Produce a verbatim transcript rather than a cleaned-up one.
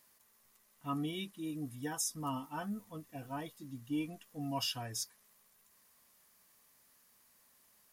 Armee gegen Wjasma an und erreichte die Gegend um Moschaisk.